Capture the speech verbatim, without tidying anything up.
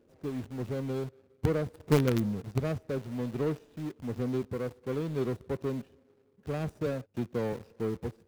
to już możemy po raz kolejny wzrastać w mądrości, możemy po raz kolejny rozpocząć klasę, czy to szkoły podstawowej,